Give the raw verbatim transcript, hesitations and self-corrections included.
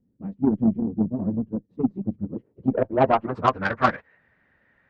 Last year, Attorney General Bill Barr looked at state secrets privilege to keep F B I documents about the matter private.